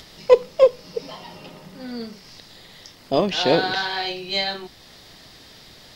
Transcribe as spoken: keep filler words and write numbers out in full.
Oh, shoot. I am